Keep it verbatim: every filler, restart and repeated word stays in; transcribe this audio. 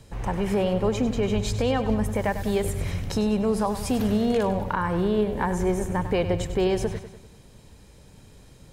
está vivendo. Hoje em dia a gente tem algumas terapias que nos auxiliam aí, às vezes, na perda de peso.